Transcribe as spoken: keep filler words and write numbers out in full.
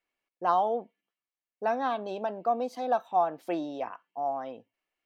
แล้ว แล้วงานนี้มันก็ไม่ใช่ละครฟรีอะออย